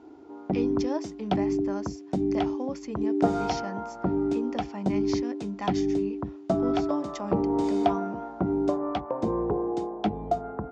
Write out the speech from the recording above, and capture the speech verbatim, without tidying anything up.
Angels investors that hold senior positions in the financial industry also joined the round.